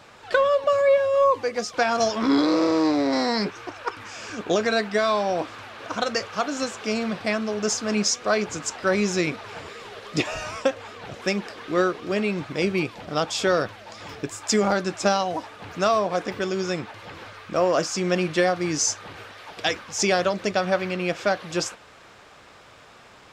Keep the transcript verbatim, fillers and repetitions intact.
Come on, Mario! Biggest battle. Mm. Look at it go. How did they, how does this game handle this many sprites? It's crazy. I think we're winning, maybe. I'm not sure. It's too hard to tell. No, I think we're losing. No, I see many jabbies. I see, I don't think I'm having any effect. Just